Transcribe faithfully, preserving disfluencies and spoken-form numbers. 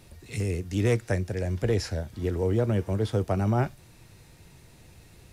eh, directa entre la empresa y el gobierno y el Congreso de Panamá